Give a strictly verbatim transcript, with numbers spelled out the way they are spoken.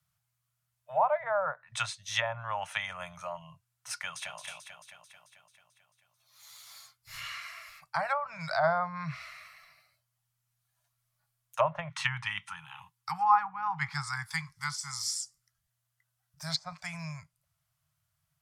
What are your just general feelings on the skills challenge? I don't, um... Don't think too deeply now. Well, I will, because I think this is... There's something